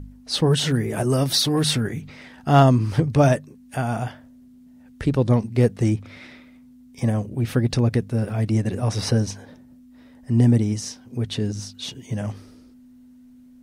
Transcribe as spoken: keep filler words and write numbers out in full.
sorcery. I love sorcery. Um, but uh, people don't get the, you know, we forget to look at the idea that it also says enmities, which is, you know,